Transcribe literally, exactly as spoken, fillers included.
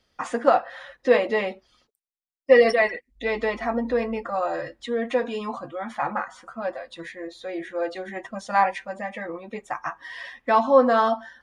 马斯克，对对对对对对对，他们对那个就是这边有很多人反马斯克的，就是所以说就是特斯拉的车在这儿容易被砸，然后呢。